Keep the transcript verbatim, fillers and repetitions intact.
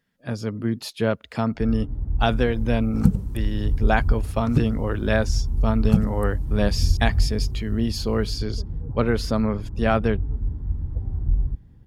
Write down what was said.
as a bootstrapped company, other than the lack of funding or less funding or less access to resources? What are some of the other